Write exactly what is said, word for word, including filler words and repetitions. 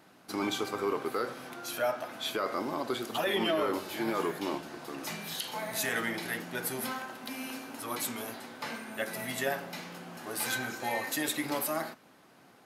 Co na mistrzostwach Europy, tak? Świata. Świata, no to się troszkę ale juniorów. Juniorów, no. Dzisiaj robimy trening pleców. Zobaczymy, jak to wyjdzie, bo jesteśmy po ciężkich nocach.